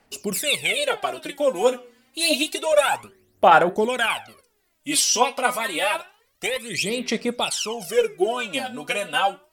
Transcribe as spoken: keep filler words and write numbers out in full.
por Ferreira para o Tricolor e Henrique Dourado para o Colorado. E só para variar, teve gente que passou vergonha no Grenal